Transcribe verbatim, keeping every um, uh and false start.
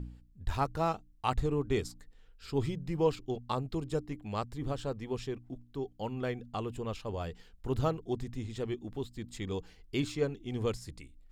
ঢাকা, আঠারো ডেস্ক, শহীদ দিবস ও আন্তর্জাতিক মাতৃভাষা দিবসের উক্ত অনলাইন আলোচনা সভায় প্রধান অতিথি হিসেবে উপস্থিত ছিল এশিয়ান ইউনিভার্সিটি